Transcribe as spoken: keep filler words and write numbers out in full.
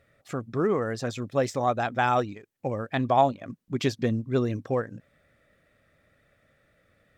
for brewers has replaced a lot of that value or and volume, which has been really important.